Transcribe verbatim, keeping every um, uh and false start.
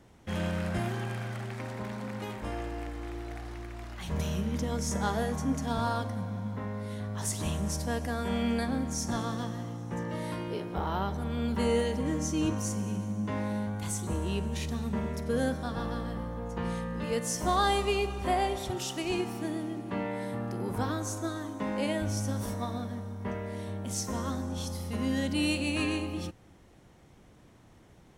Ein Bild aus alten Tagen, aus längst vergangener Zeit. Wir waren wilde siebzehn, das Leben stand bereit. Wir zwei wie Pech und Schwefel, du warst mein erster Freund. Es war nicht für die Ewigkeit.